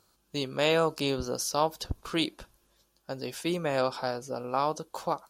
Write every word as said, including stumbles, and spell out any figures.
The male gives a soft "creep" and the female has a loud "quack".